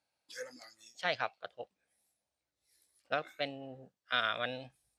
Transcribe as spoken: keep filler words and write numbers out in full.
ใช้ลำรางนี้ ใช่ครับ กระทบ แล้วเป็น อ่า มัน